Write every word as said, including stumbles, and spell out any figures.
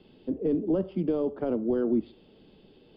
and, and lets you know kind of where we